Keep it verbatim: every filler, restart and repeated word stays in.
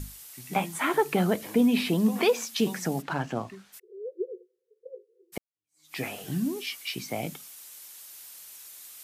Let's have a go at finishing this jigsaw puzzle. Strange, she said.